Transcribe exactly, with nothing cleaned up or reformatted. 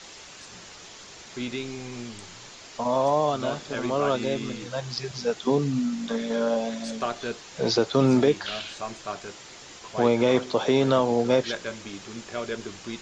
feeding. اه انا not اخر مرة جايب من everybody هناك زيت زيتون آه، started زيتون easily. بكر Uh, some started quite hard. وجايب طحينة وجايب Let them be. Don't tell them to breathe